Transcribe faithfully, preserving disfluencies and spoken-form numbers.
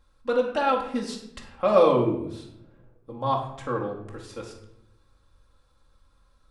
But about his toes, the Mock Turtle persisted.